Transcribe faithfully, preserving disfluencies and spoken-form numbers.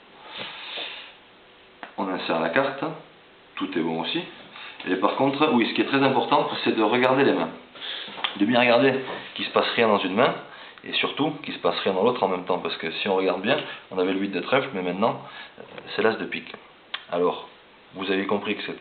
On insère la carte, tout est bon aussi. Et par contre, oui, ce qui est très important, c'est de regarder les mains. De bien regarder qu'il ne se passe rien dans une main, et surtout qu'il ne se passe rien dans l'autre en même temps. Parce que si on regarde bien, on avait le huit de trèfle, mais maintenant, c'est l'as de pique. Alors, vous avez compris que cette